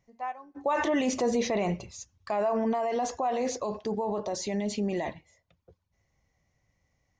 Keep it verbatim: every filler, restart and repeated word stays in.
Presentaron cuatro listas diferentes, cada una de las cuales obtuvo votaciones similares.